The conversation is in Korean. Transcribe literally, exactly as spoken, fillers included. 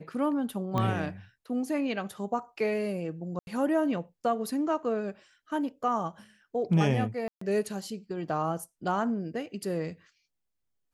그러면 정말 네. 동생이랑 저밖에 뭔가 혈연이 없다고 생각을 하니까 어 네. 만약에 내 자식을 낳았 낳았는데 이제